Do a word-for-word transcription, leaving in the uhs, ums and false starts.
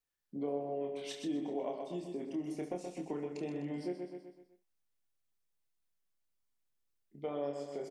dans tout ce qui est gros artiste et tout. Je sais pas si tu connais Kanye Music. Ben, c'est